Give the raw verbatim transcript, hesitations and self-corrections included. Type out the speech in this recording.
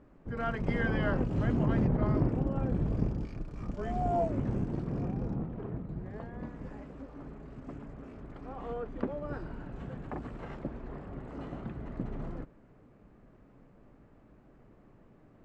Get out of gear there, right behind you, Tom. Free flow. Uh-oh, she's moving.